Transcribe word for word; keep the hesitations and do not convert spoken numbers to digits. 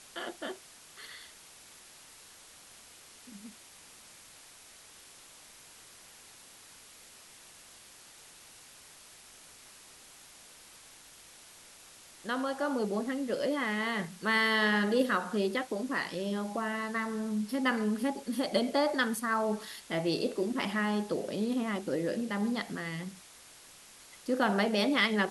Nó mới có mười bốn tháng rưỡi à, mà đi học thì chắc cũng phải qua năm hết năm hết, hết đến Tết năm sau, tại vì ít cũng phải hai tuổi hay hai tuổi rưỡi người ta mới nhận mà, chứ còn mấy bé nhà anh là